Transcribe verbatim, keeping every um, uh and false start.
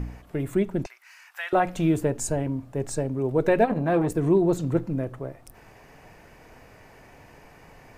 very frequently, they like to use that same, that same rule. What they don't know is the rule wasn't written that way.